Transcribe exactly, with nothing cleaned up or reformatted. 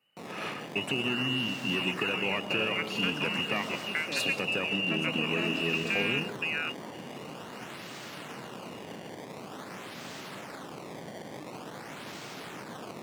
Autour de lui, il y a des collaborateurs qui, la plupart, sont interdits de, de voyager à l'étranger.